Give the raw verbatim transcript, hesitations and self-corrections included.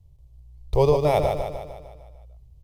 Todo nada.